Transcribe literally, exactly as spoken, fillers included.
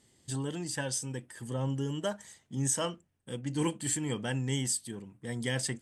acıların içerisinde kıvrandığında insan e, bir durup düşünüyor. Ben ne istiyorum? Yani gerçekten